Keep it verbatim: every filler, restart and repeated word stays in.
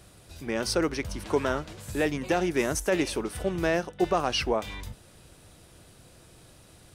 Mais un seul objectif commun, la ligne d'arrivée installée sur le front de mer au bar à choix.